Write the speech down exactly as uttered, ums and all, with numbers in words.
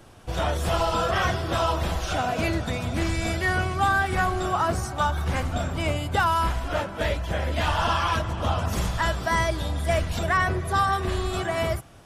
صار الله شايل بيمين الراية وأصرخ النداء لبيك يا عباس أول ذكرم تعمير